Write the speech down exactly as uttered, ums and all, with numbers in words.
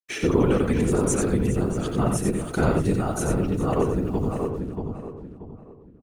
роль Организации Объединенных Наций в координации международной помощи.